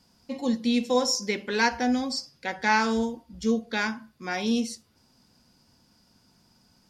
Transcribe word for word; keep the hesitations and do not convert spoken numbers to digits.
Cultivos de plátanos, cacao, yuca, maíz.